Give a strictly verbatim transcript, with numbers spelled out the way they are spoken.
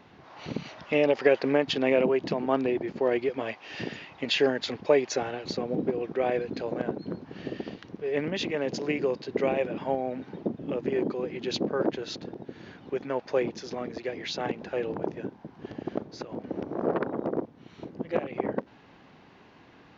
And I forgot to mention, I got to wait till Monday before I get my insurance and plates on it, so I won't be able to drive it till then. In Michigan, it's legal to drive at home a vehicle that you just purchased with no plates, as long as you got your signed title with you. So, I got it here.